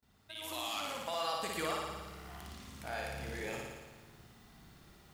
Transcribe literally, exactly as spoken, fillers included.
You are. Oh, I'll pick you up. Alright, here we go.